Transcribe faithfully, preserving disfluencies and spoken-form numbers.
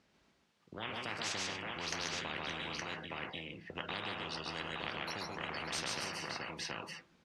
One faction was led by, was led by Eve, and the other was led by Cobra himself. himself.